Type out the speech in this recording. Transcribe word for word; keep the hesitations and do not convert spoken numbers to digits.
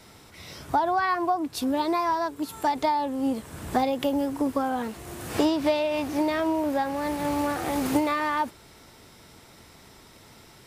Warwara mbogchimira naye wakakuchipatara Ruvira vareke ngekupa vanhu. Ife tinamuza mwana na